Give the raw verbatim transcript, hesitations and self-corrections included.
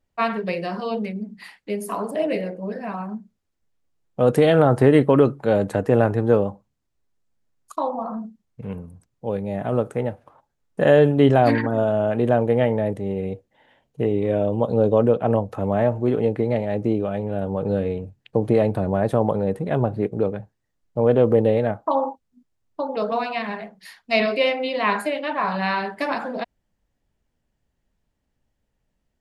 Van từ bảy giờ hơn đến đến sáu rưỡi bảy giờ tối là Ờ thế em làm thế thì có được ờ, trả tiền làm thêm giờ không? không ạ. Ừ. Ôi nghe áp lực thế nhỉ. Thế đi làm ờ, đi làm cái ngành này thì thì ờ, mọi người có được ăn học thoải mái không? Ví dụ như cái ngành i tê của anh là mọi người công ty anh thoải mái cho mọi người thích ăn mặc gì cũng được ấy. Không biết được bên đấy nào. Không, không được đâu anh à. Ngày đầu tiên em đi làm sếp em đã bảo là các bạn không được